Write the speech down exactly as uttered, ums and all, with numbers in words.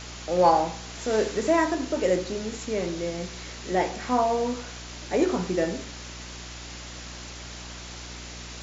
Oh !wow! so that's why ah some people get the jinx here and there like how are you confident